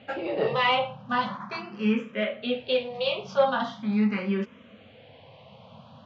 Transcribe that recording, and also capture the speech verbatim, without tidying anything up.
Yes. My my thing is that if it means so much to you that you